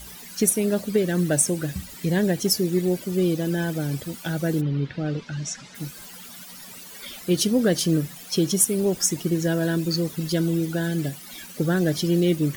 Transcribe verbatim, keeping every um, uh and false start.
kisinga kubeera mu Basoga era nga kisuubirwa okubeera n'abantu abali mu mitwalo asatu. Ekibuga kino kye kisinga okusikiriza abalambuzi okujja mu Uganda kubanga kirina ebintu